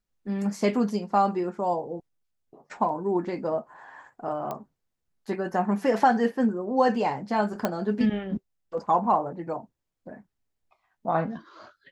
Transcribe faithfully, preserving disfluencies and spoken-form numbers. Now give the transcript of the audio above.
嗯，协助警方，比如说我闯入这个呃这个叫什么犯犯罪分子的窝点，这样子可能就避嗯，有逃跑了这种。对。哇，